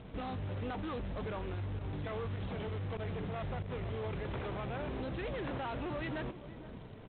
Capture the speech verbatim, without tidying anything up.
No, na plus ogromny. Chciałybyście, żeby w kolejnych latach też były organizowane? No oczywiście, że tak, no bo jednak